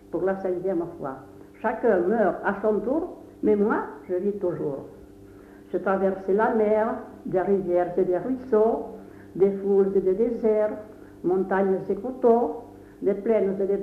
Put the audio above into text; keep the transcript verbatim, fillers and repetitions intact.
pour la cinquième fois. Chacun meurt à son tour, mais moi, je vis toujours. Je traversais la mer, des rivières et des ruisseaux, des foules et des déserts, montagnes et coteaux, des plaines et des